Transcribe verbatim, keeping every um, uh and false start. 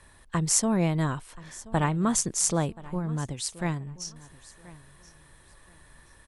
I'm sorry enough, but I mustn't slight poor mother's friends.